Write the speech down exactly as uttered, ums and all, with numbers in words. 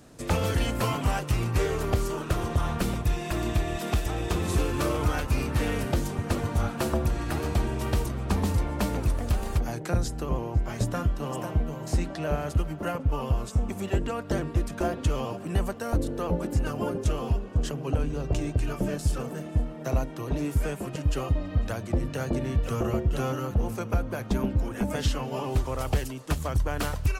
Can't stop, I stand up. See class, no be brand boss. If you the door time, they to catch up. We never thought to talk, waiting I want job. Shambolo your kick, kill a face of it. Talatoli fair for the job. Tagging it, tagging it, doro, doro. Ofe back back, jump, good, the fashion wall. For a penny to fuck banner.